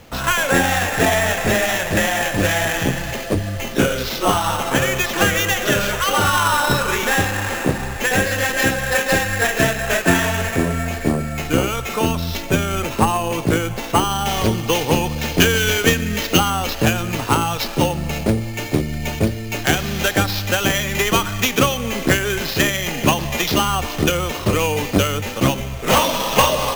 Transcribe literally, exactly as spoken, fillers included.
De grote trom.